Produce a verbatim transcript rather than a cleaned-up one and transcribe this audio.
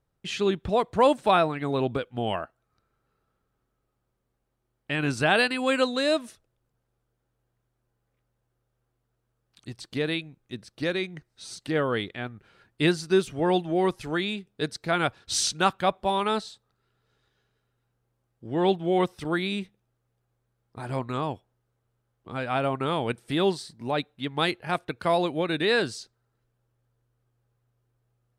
racially po- profiling a little bit more. And is that any way to live? It's getting it's getting scary. And is this World War Three? It's kind of snuck up on us. World War Three? I don't know. I, I don't know. It feels like you might have to call it what it is.